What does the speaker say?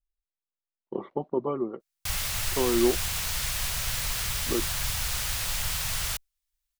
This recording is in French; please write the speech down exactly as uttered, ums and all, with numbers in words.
Franchement, pas mal, ouais. Tu raison. Bah